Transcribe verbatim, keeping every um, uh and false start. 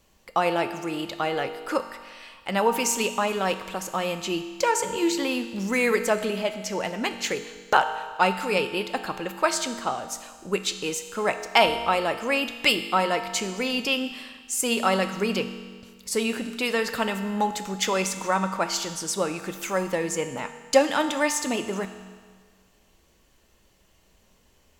I like read, I like cook. And now obviously I like plus ing doesn't usually rear its ugly head until elementary, but I created a couple of question cards, which is correct. A, I like read. B, I like to reading. C, I like reading. So you could do those kind of multiple choice grammar questions as well. You could throw those in there. Don't underestimate the re-